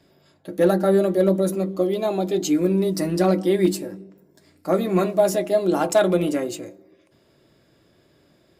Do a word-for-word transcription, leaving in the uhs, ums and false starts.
તો પહેલા કાવ્યનો પહેલો પ્રશ્ન, કવિના મતે જીવનની જંજાળ કેવી છે? કવિ મન પાસે કેમ લાચાર બની જાય છે?